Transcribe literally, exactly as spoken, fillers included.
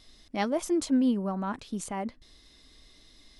"Now listen to me, Wilmot," he said.